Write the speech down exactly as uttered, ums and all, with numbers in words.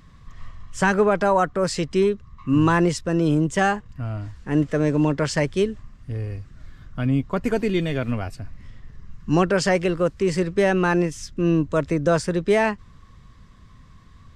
साँगोबाट अटो सिटी मानिस पनि हिँड्छ अनि तपाईको मोटरसाइकल ए अनि कति कति लिने गर्नु भएको छ मोटरसाइकलको तीस रुपैयाँ मानिस प्रति दस रुपैयाँ